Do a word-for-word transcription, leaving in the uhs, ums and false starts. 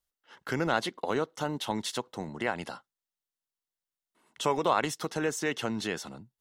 그는 아직 어엿한 정치적 동물이 아니다. 적어도 아리스토텔레스의 견지에서는